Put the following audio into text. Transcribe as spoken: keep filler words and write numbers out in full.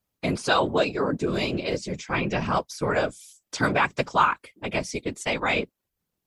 And so what you're doing is you're trying to help sort of turn back the clock, I guess you could say, right?